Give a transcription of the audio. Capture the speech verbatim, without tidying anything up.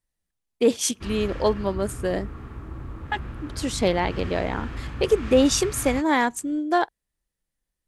Değişikliğin olmaması. Bu tür şeyler geliyor ya. Peki değişim senin hayatında